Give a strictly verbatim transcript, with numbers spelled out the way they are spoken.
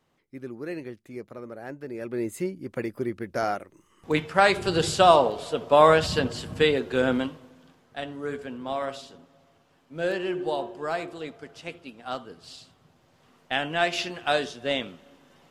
இதில் உரை நிகழ்த்திய பிரதமர் ஆந்தனி அல்பனீசி இப்படி குறிப்பிட்டார். We pray for the souls of Boris and Sophia Gurman and Reuven Morrison, murdered while bravely protecting others. Our nation owes them